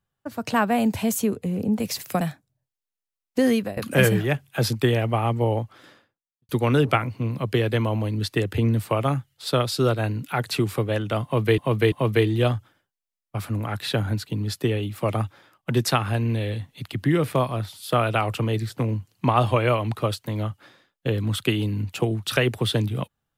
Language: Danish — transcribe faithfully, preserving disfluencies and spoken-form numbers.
Forklar, hvad er en passiv øh, indeksfond? Ved I, hvad... Altså... Øh, ja, altså det er bare, hvor du går ned i banken og beder dem om at investere pengene for dig, så sidder der en aktiv forvalter og, væl- og, væl- og vælger, hvad for nogle aktier han skal investere i for dig. Og det tager han øh, et gebyr for, og så er der automatisk nogle meget højere omkostninger, øh, måske en to til tre procent i